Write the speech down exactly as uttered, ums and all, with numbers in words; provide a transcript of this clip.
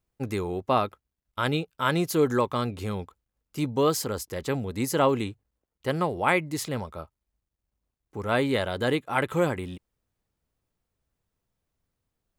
देंवोवपाक आनी आनी चड लोकांक घेवंक ती बस रस्त्याच्या मदींच रावली तेन्ना वायट दिसलें म्हाका. पुराय येरादारेक आडखळ हाडिल्ली.